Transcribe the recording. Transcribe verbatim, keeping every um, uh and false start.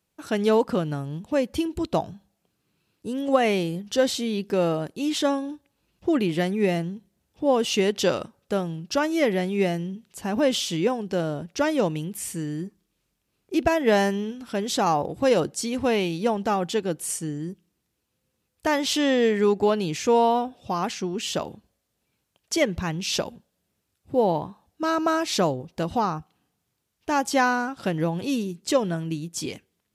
很有可能会听不懂，因为这是一个医生、护理人员或学者等专业人员才会使用的专有名词，一般人很少会有机会用到这个词。但是如果你说滑鼠手、键盘手或妈妈手的话，大家很容易就能理解。